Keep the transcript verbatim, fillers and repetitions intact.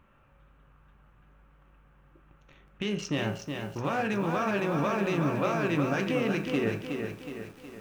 Песня «Валим, валим, валим, валим на гелике».